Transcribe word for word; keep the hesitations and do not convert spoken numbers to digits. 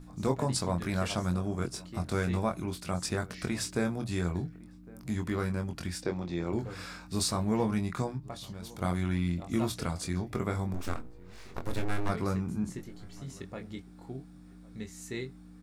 Dokonca vám prinášame novú vec a to je nová ilustrácia k tristému dielu, k jubilejnému tristému dielu. So Samuelom Rinikom sme spravili ilustráciu prvého muža. Budeme mať len...